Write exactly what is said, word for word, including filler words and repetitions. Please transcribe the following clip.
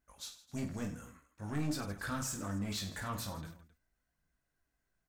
We win them. Marines are the constant our nation counts on to